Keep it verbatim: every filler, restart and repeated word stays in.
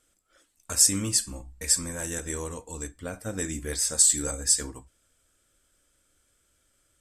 Asimismo, es medalla de oro o de plata de diversas ciudades europeas.